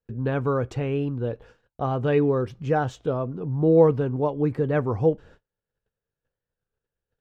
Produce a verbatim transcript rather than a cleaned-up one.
never attain, that uh, they were just um, more than what we could ever hope.